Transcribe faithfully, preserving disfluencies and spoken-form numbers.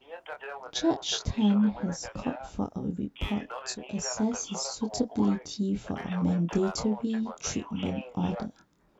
Judge Tan has called for a report to assess his suitability for a mandatory treatment order.